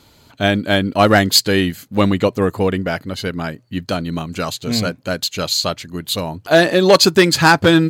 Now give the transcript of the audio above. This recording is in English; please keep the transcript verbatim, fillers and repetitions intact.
And and I rang Steve when we got the recording back and I said, mate, you've done your mum justice. Mm. That That's just such a good song. And, and lots of things happened.